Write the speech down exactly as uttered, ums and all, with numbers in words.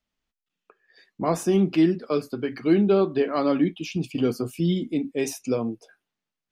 Massing gilt als der Begründer der analytischen Philosophie in Estland.